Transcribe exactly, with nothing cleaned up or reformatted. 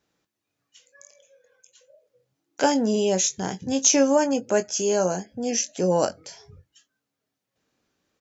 конечно ничего не потела не ждет